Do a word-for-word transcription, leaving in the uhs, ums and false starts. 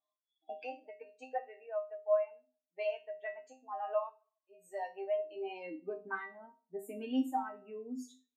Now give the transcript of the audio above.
Okay, the critical review of the poem, where the dramatic monologue is uh, given in a good manner. The similes are used